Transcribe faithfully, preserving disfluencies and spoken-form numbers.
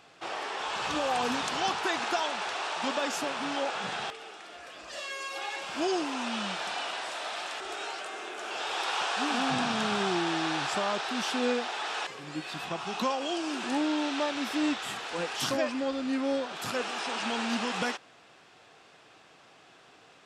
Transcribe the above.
Oh, le gros takedown de Baisangou. Ouh. Ouh. Ça a touché. Doumbé qui frappe encore. Ouh. Ouh, magnifique. Ouais, changement de niveau. Très bon changement de niveau de Bak.